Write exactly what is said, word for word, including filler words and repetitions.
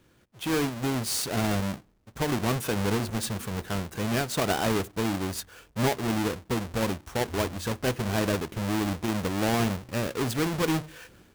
Jerry, there's um, probably one thing that is missing from the current team. Outside of A F B, there's not really that big-bodied prop like yourself back in the heyday that can really bend the line. Uh, is there anybody